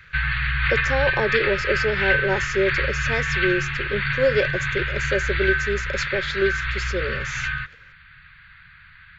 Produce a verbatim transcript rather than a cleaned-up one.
A town audit was also held last year to assess ways to improve the estate accessibility, especially to seniors.